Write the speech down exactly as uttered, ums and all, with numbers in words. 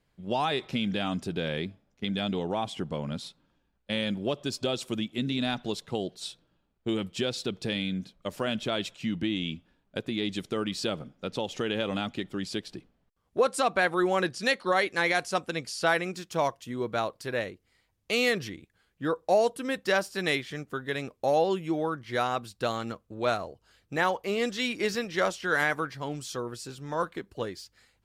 why it came down today, came down to a roster bonus, and what this does for the Indianapolis Colts, who have just obtained a franchise Q B at the age of thirty-seven. That's all straight ahead on Outkick three sixty. What's up, everyone? It's Nick Wright, and I got something exciting to talk to you about today. Angie, your ultimate destination for getting all your jobs done well. Now, Angie isn't just your average home services marketplace.